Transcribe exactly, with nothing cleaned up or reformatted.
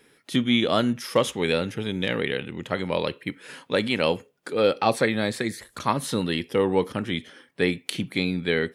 to be untrustworthy, untrustworthy narrator. We're talking about like people, like, you know, uh, outside the United States, constantly third world countries, they keep getting their